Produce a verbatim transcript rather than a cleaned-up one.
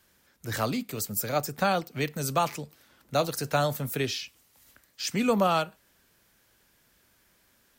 Der Chalike, was man sich gerade zerteilt, wird in das Battel. Man darf sich zerteilen von frisch. Schmilomar,